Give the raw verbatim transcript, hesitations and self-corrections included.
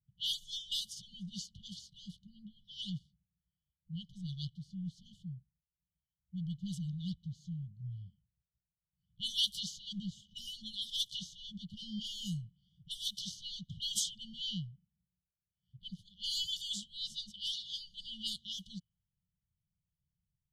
Why do you let some of this tough stuff go into your life? Not because I like to see you suffer, but because I like to see you grow. I like to see you be stronger. I like to see you become more. I like to see you closer to me. And for all of those reasons, I am going to let opposition.